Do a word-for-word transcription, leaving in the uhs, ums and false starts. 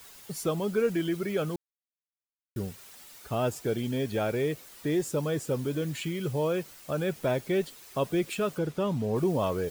સમગ્ર ડિલિવરી અનુભવ ખાસ કરીને જ્યારે તે સમય સંવેદનશીલ હોય અને પેકેજ અપેક્ષા કરતાં મોડું આવે.